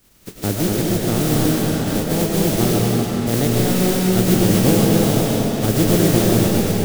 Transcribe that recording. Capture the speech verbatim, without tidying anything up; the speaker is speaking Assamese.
আজি